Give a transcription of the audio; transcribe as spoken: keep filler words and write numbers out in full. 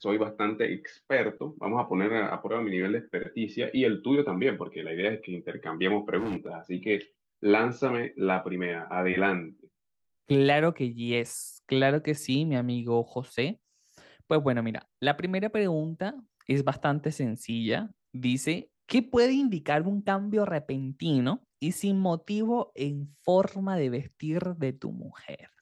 soy bastante experto. Vamos a poner a, a prueba mi nivel de experticia y el tuyo también, porque la idea es que intercambiemos preguntas. Así que lánzame la primera. Adelante. Claro que yes, claro que sí, mi amigo José. Pues bueno, mira, la primera pregunta es bastante sencilla. Dice, ¿qué puede indicar un cambio repentino y sin motivo en forma de vestir de tu mujer?